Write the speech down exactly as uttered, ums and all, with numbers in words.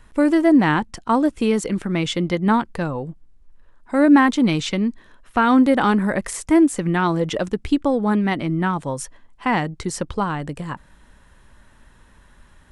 Further than that, Alethea's information did not go. Her imagination, founded on her extensive knowledge of the people one met in novels, had to supply the gap.